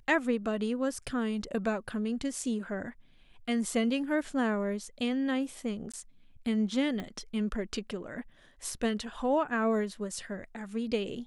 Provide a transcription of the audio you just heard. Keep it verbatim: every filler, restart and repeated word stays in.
Everybody was kind about coming to see her, and sending her flowers and nice things, and Janet, in particular, spent whole hours with her every day.